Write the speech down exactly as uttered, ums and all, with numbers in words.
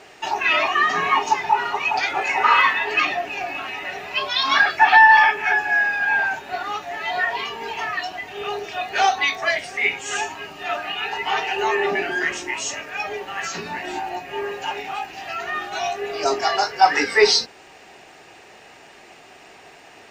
Lovely fresh fish. Like a lovely bit of fresh fish. Nice and fresh. You've got lovely fish.